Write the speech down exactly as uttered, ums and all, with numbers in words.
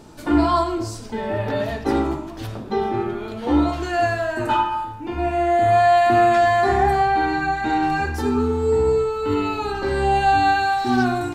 Transmet tout le monde, mais tout